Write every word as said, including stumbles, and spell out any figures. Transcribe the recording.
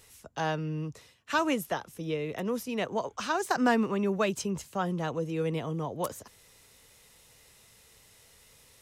Um, how is that for you? And also, you know, what? How is that moment when you're waiting to find out whether you're in it or not? What's